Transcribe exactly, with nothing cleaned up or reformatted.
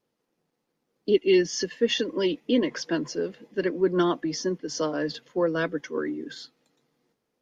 It is sufficiently inexpensive that it would not be synthesized for laboratory use.